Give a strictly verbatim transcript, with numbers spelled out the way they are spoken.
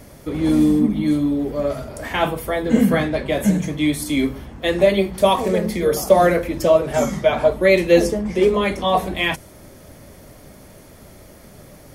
You you uh, have a friend of a friend that gets introduced to you, and then you talk them into your startup. You tell them how, about how great it is. They might often ask